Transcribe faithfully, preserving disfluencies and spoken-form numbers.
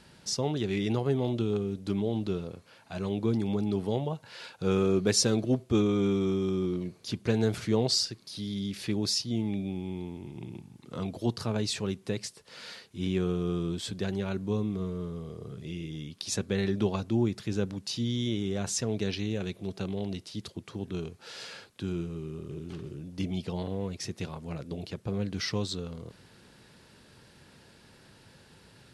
Il y avait énormément de, de monde à Langogne au mois de novembre. Euh, ben c'est un groupe euh, qui est plein d'influence, qui fait aussi une, un gros travail sur les textes. Et euh, ce dernier album, euh, est, qui s'appelle Eldorado, est très abouti et assez engagé, avec notamment des titres autour de, de, des migrants, et cetera. Voilà, donc il y a pas mal de choses.